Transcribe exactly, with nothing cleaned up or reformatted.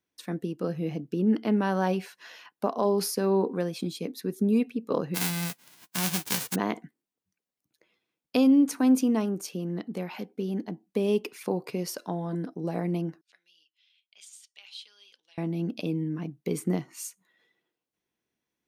from people who had been in my life, but also relationships with new people who I had just met. In twenty nineteen, there had been a big focus on learning for me, especially learning in my business.